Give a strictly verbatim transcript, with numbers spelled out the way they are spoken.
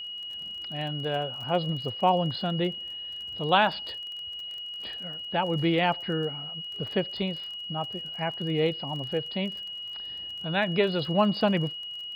and uh, husbands the following Sunday. The last, that would be after the fifteenth, not the, after the eighth, on the fifteenth. And that gives us one Sunday